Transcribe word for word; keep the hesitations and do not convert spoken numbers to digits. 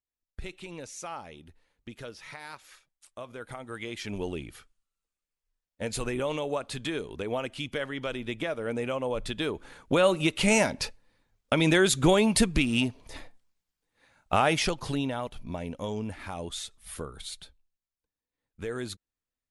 picking a side because half of their congregation will leave. And so they don't know what to do. They want to keep everybody together, and they don't know what to do. Well, you can't. I mean, there's going to be, I shall clean out mine own house first. There is